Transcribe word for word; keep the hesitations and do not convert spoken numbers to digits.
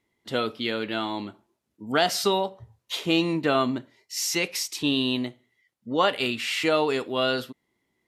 Tokyo Dome. Wrestle Kingdom sixteen. What a show it was.